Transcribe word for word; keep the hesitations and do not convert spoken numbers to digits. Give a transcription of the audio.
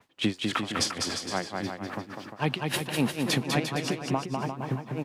Jesus Christ, I get too much.